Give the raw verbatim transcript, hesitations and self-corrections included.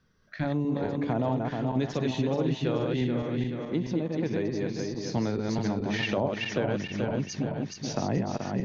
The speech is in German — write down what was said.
Kein, äh, keine Ahnung. Und jetzt habe ich neulich äh, im, im Internet gelesen, so eine sogenannte Staatsverbandseite.